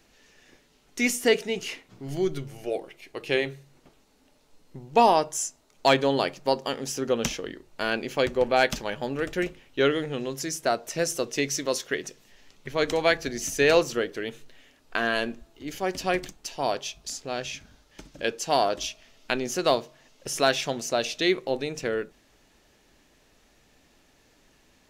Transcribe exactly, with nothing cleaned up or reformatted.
This technique would work, okay? But I don't like it, but I'm still gonna show you. And if I go back to my home directory, you're going to notice that test.txt was created. If I go back to the sales directory, and if I type touch slash uh, touch, and instead of slash home slash Dave, I'll enter